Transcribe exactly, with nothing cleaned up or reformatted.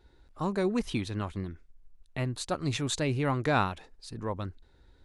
"I'll go with you to Nottingham, and Stuteley shall stay here on guard," said Robin.